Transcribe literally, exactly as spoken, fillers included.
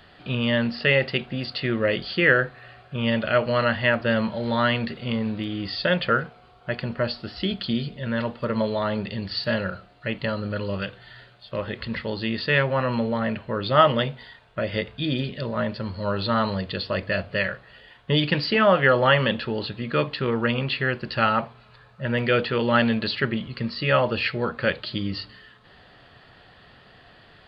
And say I take these two right here and I want to have them aligned in the center, I can press the C key and that'll put them aligned in center, right down the middle of it. So I'll hit Control Z. Say I want them aligned horizontally. If I hit E, it aligns them horizontally, just like that there. Now you can see all of your alignment tools. If you go up to Arrange here at the top and then go to Align and Distribute, you can see all the shortcut keys.